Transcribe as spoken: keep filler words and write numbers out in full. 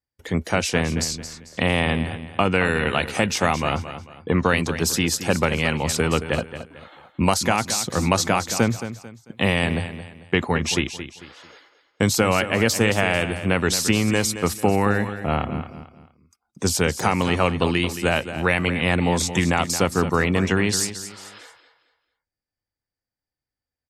concussions and other like head trauma in brains of deceased headbutting animals. So they looked at muskox or muskoxen and bighorn sheep. And so I, I guess they had never seen this before. Um, this is a commonly held belief that ramming animals do not suffer brain injuries.